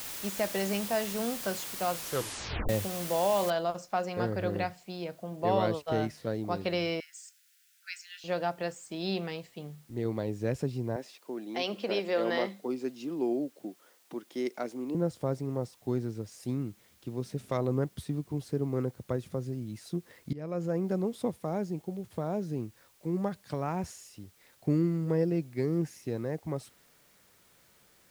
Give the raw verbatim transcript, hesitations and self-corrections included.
e se apresenta juntas, tipo, elas é. com bola, elas fazem uma uhum. coreografia com bola, eu acho que é isso aí com mesmo. Aqueles coisinhas de jogar pra cima, enfim. Meu, mas essa ginástica olímpica é incrível, é né? uma coisa de louco, porque as meninas fazem umas coisas assim que você fala, não é possível que um ser humano é capaz de fazer isso, e elas ainda não só fazem, como fazem com uma classe, com uma elegância, né, com uma